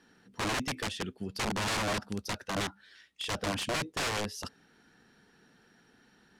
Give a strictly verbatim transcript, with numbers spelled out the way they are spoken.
פוליטיקה של קבוצה גדולה לעומת קבוצה קטנה, שאתה משמיט שחקן